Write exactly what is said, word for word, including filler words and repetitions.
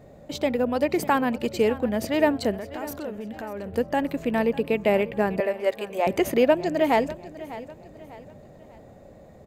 ఇన్స్టెంట్గా మొదటి స్థానానికి చేరుకున్న శ్రీరామచంద్ర టాస్క్లో విన్ కావడంతో తనకి ఫినాలే టికెట్ డైరెక్ట్గా అందడం జరిగింది. అయితే శ్రీరామచంద్ర హెల్త్